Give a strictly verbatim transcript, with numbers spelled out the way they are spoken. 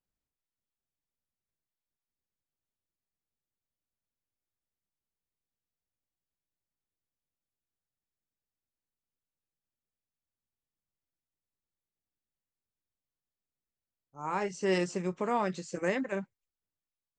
Ai, você viu por onde? Você lembra?